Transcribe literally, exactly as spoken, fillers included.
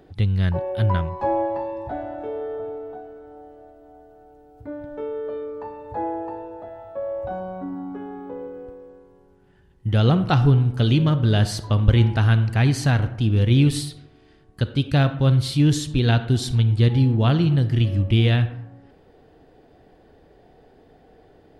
dengan enam. Dalam tahun kelima belas pemerintahan Kaisar Tiberius, ketika Pontius Pilatus menjadi wali negeri Yudea,